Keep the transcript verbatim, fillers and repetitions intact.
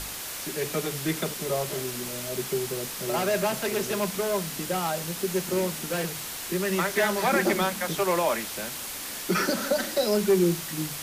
Sì, è stato decatturato, ha ricevuto la scala. Vabbè, basta che siamo pronti, dai, mettete pronti, dai. Prima iniziamo. Manca, guarda che manca solo Loris, eh. Guarda che ho scritto.